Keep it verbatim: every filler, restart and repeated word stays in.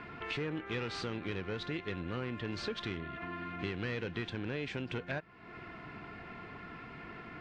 Kim Il-sung University in nineteen sixty. He made a determination to add